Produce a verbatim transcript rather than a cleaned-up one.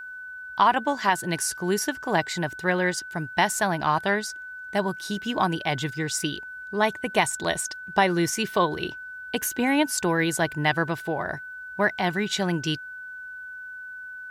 Audible has an exclusive collection of thrillers from best-selling authors that will keep you on the edge of your seat, like The Guest List by Lucy Foley. Experience stories like never before, where every chilling detail